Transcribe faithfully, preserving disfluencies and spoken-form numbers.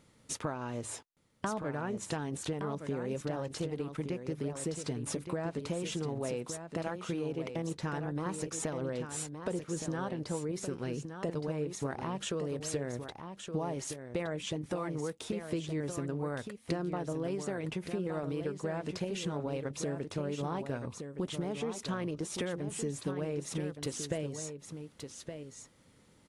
Surprise. Albert Einstein's general theory of relativity predicted the existence of gravitational waves that are created anytime a mass accelerates, but it was not until recently that the waves were actually observed. Weiss, Barish and Thorne were key figures in the work done by the Laser Interferometer Gravitational Wave Observatory LIGO, which measures tiny disturbances the waves make to space.